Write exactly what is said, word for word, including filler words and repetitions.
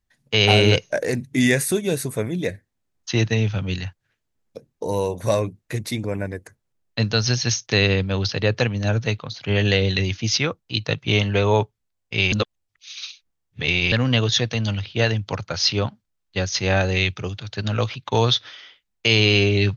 Al- Eh, eh, ¿Y es suyo, es su familia? sí, es de mi familia. Oh, wow, qué chingón, la neta. Entonces, este, me gustaría terminar de construir el, el edificio y también luego eh, eh, tener un negocio de tecnología de importación, ya sea de productos tecnológicos, eh,